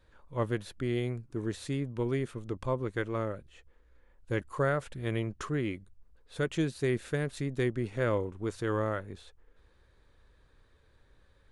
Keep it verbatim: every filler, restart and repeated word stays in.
of its being the received belief of the public at large, that craft and intrigue, such as they fancied they beheld with their eyes,